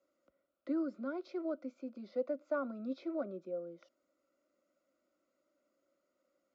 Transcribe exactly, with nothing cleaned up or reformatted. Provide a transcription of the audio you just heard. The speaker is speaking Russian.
Ты узнай, чего ты сидишь, этот самый, ничего не делаешь.